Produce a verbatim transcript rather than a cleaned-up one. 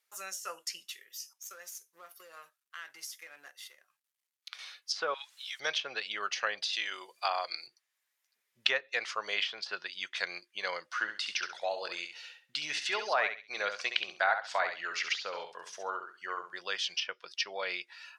and so teachers. So that's roughly a, our district in a nutshell. So you mentioned that you were trying to um, get information so that you can, you know, improve teacher quality. Do you feel like, you know, thinking back five years or so before your relationship with Joy,